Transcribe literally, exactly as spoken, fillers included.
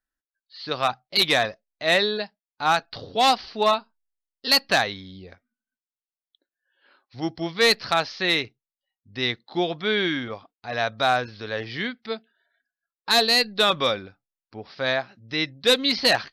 sera égal, elle, à trois fois la taille. Vous pouvez tracer des courbures à la base de la jupe à l'aide d'un bol pour faire des demi-cercles.